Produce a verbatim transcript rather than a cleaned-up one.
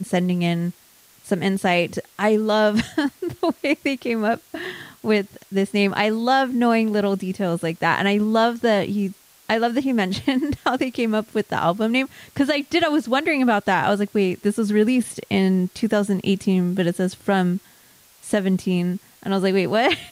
sending in some insight. I love the way they came up with this name. I love knowing little details like that. And I love that he, I love that he mentioned how they came up with the album name. Cause I did, I was wondering about that. I was like, wait, this was released in two thousand eighteen, but it says from seventeen. And I was like, wait, what?